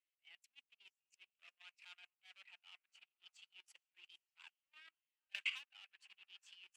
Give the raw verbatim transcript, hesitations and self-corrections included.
And it's been using Zoom for a long time. I've never had the opportunity to use a three D platform, but I've had the opportunity to use